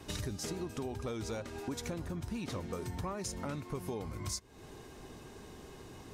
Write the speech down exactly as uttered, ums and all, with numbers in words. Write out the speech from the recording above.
concealed door closer which can compete on both price and performance.